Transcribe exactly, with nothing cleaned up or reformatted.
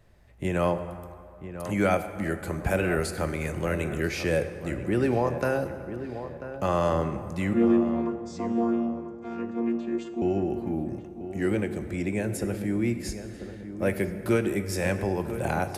You know, you know, you have your competitors coming in, learning your shit. Do you really want that? Really want that? Um, do you really want someone coming to your school who you're gonna compete against in a few weeks? Like a good example of that